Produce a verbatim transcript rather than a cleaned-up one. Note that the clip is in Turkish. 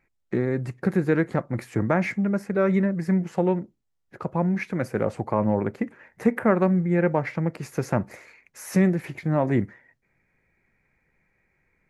e, dikkat ederek yapmak istiyorum. Ben şimdi mesela yine bizim bu salon kapanmıştı mesela, sokağın oradaki. Tekrardan bir yere başlamak istesem, senin de fikrini alayım.